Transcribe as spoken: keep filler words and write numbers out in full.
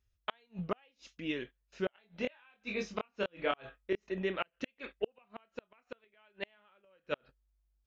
Ein Beispiel für ein derartiges Wasserregal ist in dem Artikel Oberharzer Wasserregal näher erläutert.